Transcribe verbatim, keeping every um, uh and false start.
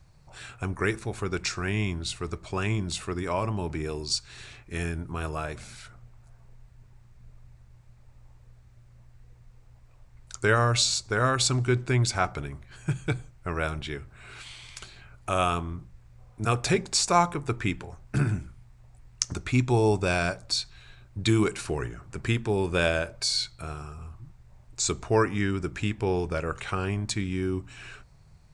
I'm grateful for the trains, for the planes, for the automobiles in my life. There are, there are some good things happening around you. Um, now take stock of the people, the people that do it for you, the people that uh, support you, the people that are kind to you,